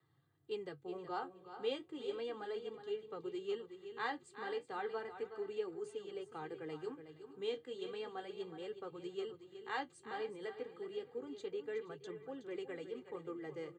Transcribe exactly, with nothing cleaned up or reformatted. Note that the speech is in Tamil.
இந்த பூங்கா மேற்கு இமயமலையின் கீழ்ப்பகுதியில் ஆல்ப்ஸ் மலை தாழ்வாரத்திற்குரிய ஊசி இலை காடுகளையும், மேற்கு இமயமலையின் மேல் பகுதியில் ஆல்ப்ஸ் மலை நிலத்திற்குரிய குறுஞ்செடிகள் மற்றும் புல்வெளிகளையும் கொண்டுள்ளது.